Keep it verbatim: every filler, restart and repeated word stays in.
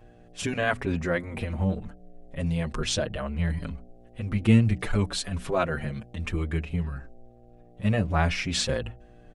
Soon after, the dragon came home, and the emperor sat down near him, and began to coax and flatter him into a good humor. And at last she said,